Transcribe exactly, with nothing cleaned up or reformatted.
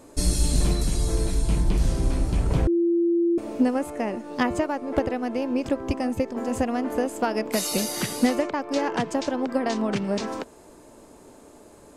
नमस्कार. आजच्या बातमीपत्रामध्ये मी तृप्ती कंसे तुमच्या सर्वांचं स्वागत करते. नजर टाकूया आजच्या प्रमुख घडामोडींवर.